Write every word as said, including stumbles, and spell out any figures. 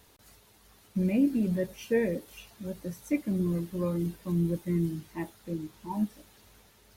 Maybe the church with the sycamore growing from within had been haunted.